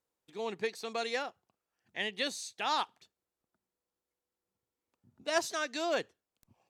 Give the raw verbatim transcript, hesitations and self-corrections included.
going to pick somebody up. And it just stopped. That's not good.